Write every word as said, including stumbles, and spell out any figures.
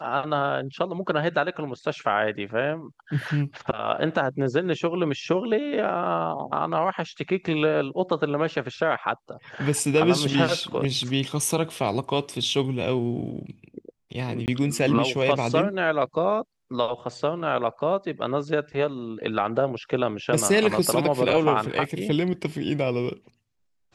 انا ان شاء الله ممكن اهد عليك المستشفى عادي، فاهم؟ فانت هتنزلني شغل مش شغلي، آه، انا راح اشتكيك للقطط اللي ماشيه في الشارع حتى. بس ده انا مش مش مش هسكت. مش بيخسرك في علاقات في الشغل، او يعني بيكون سلبي لو شوية بعدين؟ خسرني علاقات لو خسرني علاقات يبقى الناس ديت هي اللي عندها مشكله، مش بس هي انا اللي انا خسرتك طالما في الأول برافع وفي عن الآخر، حقي. خلينا متفقين على ده.